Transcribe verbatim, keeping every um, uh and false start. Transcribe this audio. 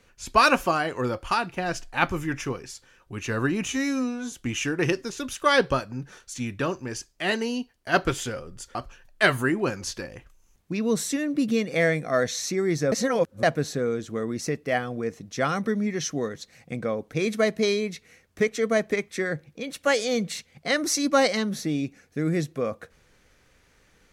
Spotify, or the podcast app of your choice. Whichever you choose, be sure to hit the subscribe button so you don't miss any episodes up every Wednesday. We will soon begin airing our series of episodes where we sit down with John Bermuda Schwartz and go page by page, picture by picture, inch by inch, M C by M C through his book,